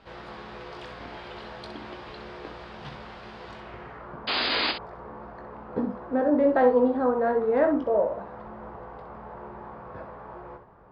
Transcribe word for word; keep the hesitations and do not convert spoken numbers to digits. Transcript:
Meron din tayong inihaw na liempo.